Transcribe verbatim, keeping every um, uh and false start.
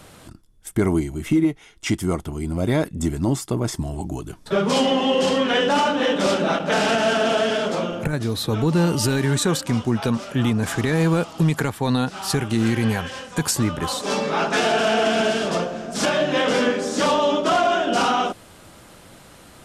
Впервые в эфире четвёртого января девяносто восьмого года. Радио «Свобода», за режиссерским пультом Лина Ширяева, у микрофона Сергей Еренян. Экслибрис.